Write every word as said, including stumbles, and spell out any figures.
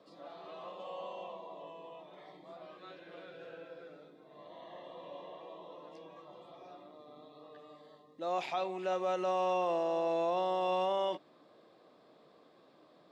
لا حول ولا